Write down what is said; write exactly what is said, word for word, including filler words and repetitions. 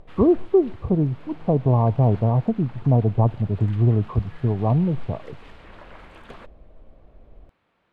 Bruce was pretty, would say blasé, but I think he just made a judgment that he really couldn't still run the show.